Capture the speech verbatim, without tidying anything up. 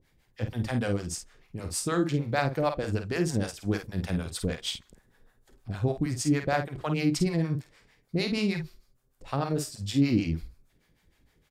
if Nintendo is, you know, surging back up as a business with Nintendo Switch. I hope we see it back in twenty eighteen, and maybe Thomas G